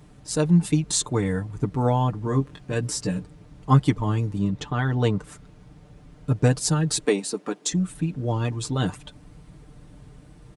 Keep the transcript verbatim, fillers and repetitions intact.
seven feet square with a broad roped bedstead occupying the entire length. A bedside space of but two feet wide was left.